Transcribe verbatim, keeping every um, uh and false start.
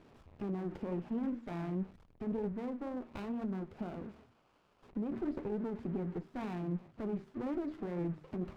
an okay hand sign, and a verbal I am okay. Nick was able to give the sign, but he slowed his words and